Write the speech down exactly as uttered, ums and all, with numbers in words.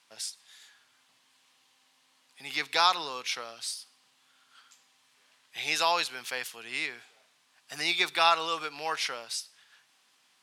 And you give God a little trust. And he's always been faithful to you. And then you give God a little bit more trust.